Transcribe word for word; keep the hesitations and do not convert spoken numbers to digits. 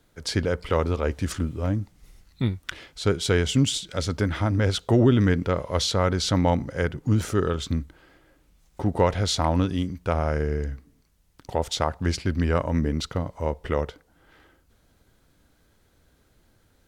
til at plottet rigtig flyder, ikke? Mm. Så, så jeg synes, altså den har en masse gode elementer, og så er det som om, at udførelsen kunne godt have savnet en, der øh, groft sagt vidste lidt mere om mennesker og plot.